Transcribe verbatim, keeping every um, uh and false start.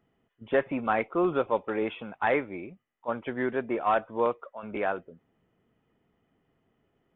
Jesse Michaels of Operation Ivy contributed the artwork on the album.